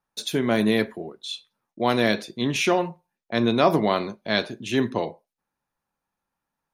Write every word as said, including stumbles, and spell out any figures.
two main airports, one at Incheon and another one at Gimpo.